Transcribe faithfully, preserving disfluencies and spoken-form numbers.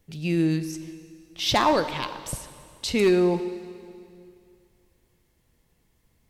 use shower caps to